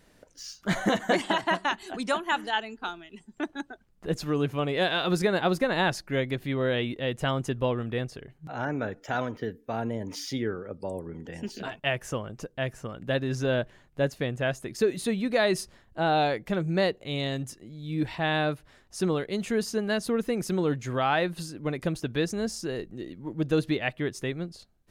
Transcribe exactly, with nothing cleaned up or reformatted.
We don't have that in common. That's really funny. I, I was gonna I was gonna ask Greg if you were a, a talented ballroom dancer. I'm a talented financier of ballroom dancing. uh, excellent, excellent. That is uh that's fantastic. So so you guys uh kind of met and you have similar interests and that sort of thing, similar drives when it comes to business. Uh, would those be accurate statements?